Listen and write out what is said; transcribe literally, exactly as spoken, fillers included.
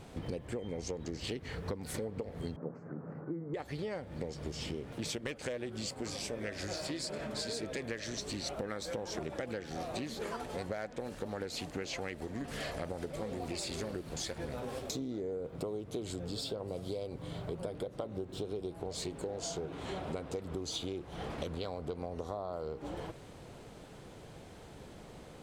nature dans un dossier comme fondant une poursuite. Il n'y a rien dans ce dossier. Il se mettrait à la disposition de la justice si c'était de la justice. Pour l'instant, ce n'est pas de la justice. On va attendre comment la situation évolue avant de prendre une décision le concernant. Si euh, l'autorité judiciaire malienne est incapable de tirer les conséquences d'un tel dossier, eh bien on demandera... Euh,